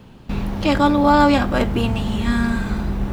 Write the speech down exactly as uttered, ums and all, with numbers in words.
แกก็รู้ว่าเราอยากไปปีนี้อ่ะ